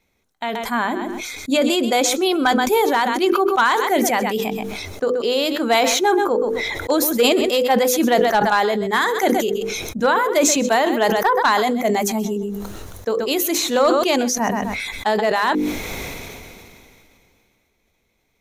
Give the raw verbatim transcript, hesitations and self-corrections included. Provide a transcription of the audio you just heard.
अर्थात यदि दशमी मध्य रात्रि को पार कर जाती है तो एक वैष्णव को उस दिन एकादशी व्रत का पालन ना करके द्वादशी पर व्रत का पालन करना चाहिए। तो इस श्लोक के अनुसार अगर आप